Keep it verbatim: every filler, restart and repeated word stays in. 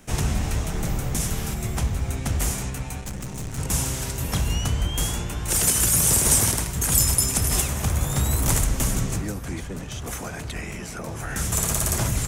You'll be finished before the day is over.